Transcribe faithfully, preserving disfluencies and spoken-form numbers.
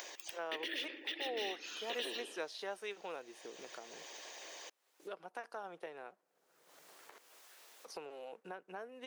じゃあ僕結構ケアレスミスはしやすい方なんですよ。なんかあのうわまたかみたいな、そのななんで